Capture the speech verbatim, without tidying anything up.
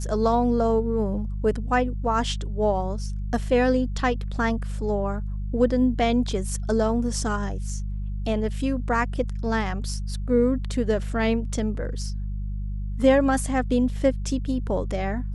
a long, low room with whitewashed walls, a fairly tight plank floor, wooden benches along the sides, and a few bracket lamps screwed to the frame timbers. There must have been fifty people there.